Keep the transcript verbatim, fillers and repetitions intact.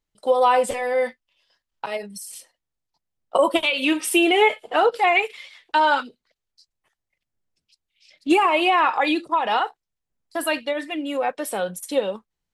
Equalizer. I've s- okay, you've seen it? Okay. Um, yeah, yeah. Are you caught up? Because like there's been new episodes too.